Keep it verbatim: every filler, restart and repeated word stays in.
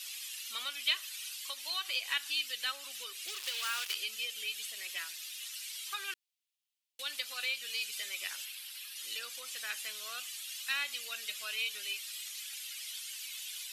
Mamadou Dia ko goto e ardiɓe dawrugol ɓurɓe wawde e nder leydi Sénégal holon wonde horejo leydi Sénégal Léopold Sédar Senghor aadi wonde horejo leydi